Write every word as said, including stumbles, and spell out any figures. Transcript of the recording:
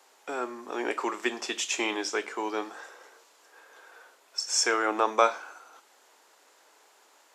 Um, I think they're called vintage tuners, they call them. That's the serial number.